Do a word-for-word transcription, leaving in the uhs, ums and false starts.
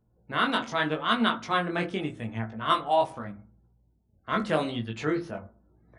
Now, I'm not trying to, I'm not trying to make anything happen. I'm offering. I'm telling you the truth, though.